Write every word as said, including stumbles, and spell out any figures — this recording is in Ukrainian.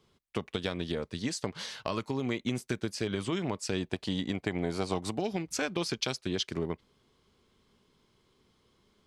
тобто я не є атеїстом, але коли ми інституціалізуємо цей такий інтимний зв'язок з Богом, це досить часто є шкідливим.